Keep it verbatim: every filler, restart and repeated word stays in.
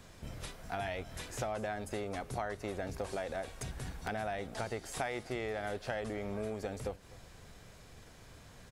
I like saw dancing at parties and stuff like that, and I like got excited and I tried doing moves and stuff.